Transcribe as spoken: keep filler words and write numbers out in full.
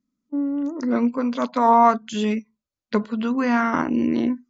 Mm, l'ho incontrato oggi, dopo due anni.